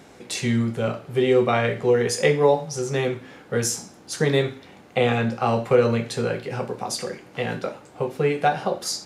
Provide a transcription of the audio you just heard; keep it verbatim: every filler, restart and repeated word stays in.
to the video by Glorious Egg Roll is his name, or his screen name, and I'll put a link to the GitHub repository, and uh, hopefully that helps.